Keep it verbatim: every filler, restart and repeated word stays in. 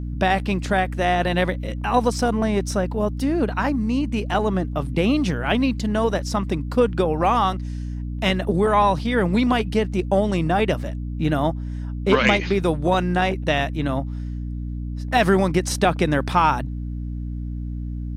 backing track that and every, all of a sudden it's like, well, dude, I need the element of danger. I need to know that something could go wrong and we're all here and we might get the only night of it, you know? It right. might be the one night that, you know, everyone gets stuck in their pod.